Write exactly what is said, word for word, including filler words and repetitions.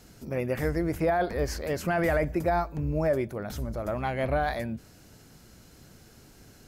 de la inteligencia artificial es, es una dialéctica muy habitual en este momento, hablar de una guerra en